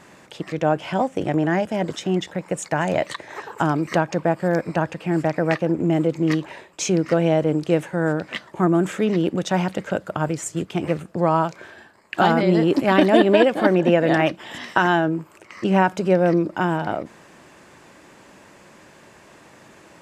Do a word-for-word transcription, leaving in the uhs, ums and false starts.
Keep your dog healthy. I mean, I've had to change Cricket's diet. Um, Doctor Becker, Doctor Karen Becker recommended me to go ahead and give her hormone-free meat, which I have to cook. Obviously, you can't give raw uh, I made meat. It. Yeah, I know you made it for me the other yeah. night. Um, you have to give them. Uh,